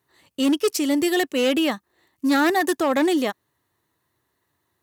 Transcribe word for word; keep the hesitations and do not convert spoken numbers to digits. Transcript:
എനിക്ക് ചിലന്തികളെ പേടിയാ. ഞാൻ അത് തൊടണില്ല.